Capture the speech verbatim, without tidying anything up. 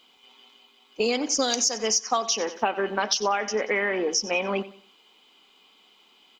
The influence of this culture covered much larger areas, mainly